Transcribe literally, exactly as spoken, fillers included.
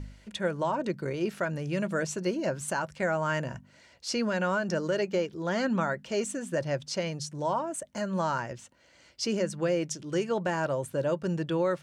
her law degree from the University of South Carolina. She went on to litigate landmark cases that have changed laws and lives. She has waged legal battles that opened the door